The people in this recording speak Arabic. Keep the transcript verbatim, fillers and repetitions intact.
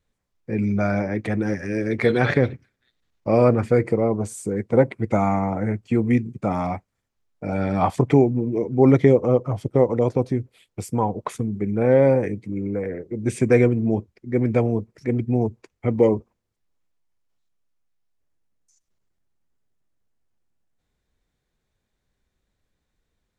ال- كان كان اخر. اه انا فاكر، اه بس التراك بتاع تيوبيت بتاع آه عفروتو، بقول لك ايه، آه، على فكره لغايه دلوقتي بسمعه، اقسم بالله ال- الدس ده جامد موت، جامد ده موت، جامد موت، بحبه قوي.